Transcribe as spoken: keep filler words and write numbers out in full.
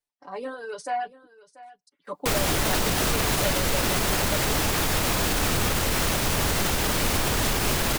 Ah, yo, o sea, yo juraría que